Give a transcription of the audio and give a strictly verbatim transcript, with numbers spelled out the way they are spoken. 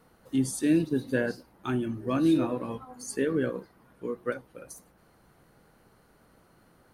It seems that I am running out of cereal for breakfast.